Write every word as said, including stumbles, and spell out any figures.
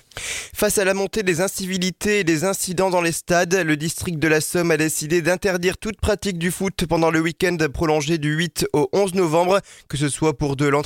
Face à la montée des incivilités et des incidents dans les stades, le district de la Somme a décidé d'interdire toute pratique du foot pendant le week-end prolongé du huit au onze novembre, que ce soit pour de l'entraînement